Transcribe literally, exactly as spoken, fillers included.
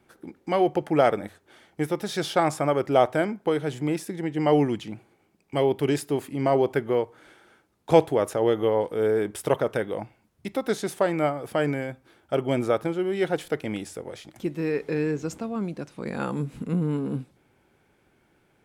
mało popularnych. Więc to też jest szansa nawet latem pojechać w miejsce, gdzie będzie mało ludzi, mało turystów i mało tego kotła całego y, pstrokatego. I to też jest fajna, fajny argument za tym, żeby jechać w takie miejsca właśnie. Kiedy y, została mi ta twoja... Mm,